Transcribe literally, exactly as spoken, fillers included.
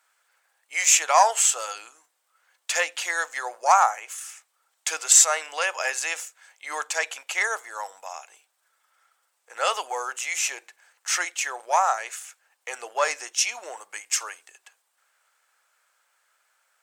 you should also take care of your wife to the same level as if you were taking care of your own body. In other words, you should treat your wife in the way that you want to be treated.